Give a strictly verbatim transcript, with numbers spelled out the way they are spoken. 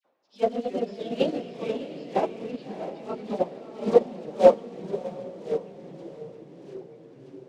Я, к сожалению, всегда вышла в окно.